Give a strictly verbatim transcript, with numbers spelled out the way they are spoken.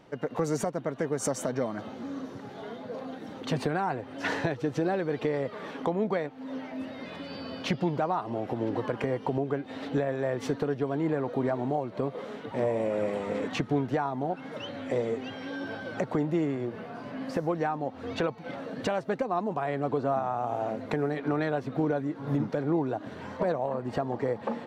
Cos'è stata per te questa stagione? Eccezionale, eccezionale perché comunque ci puntavamo, comunque, perché comunque le, le, il settore giovanile lo curiamo molto, eh, ci puntiamo eh, e quindi se vogliamo ce la, ce l'aspettavamo, ma è una cosa che non, è, non era sicura di, di, per nulla, però diciamo che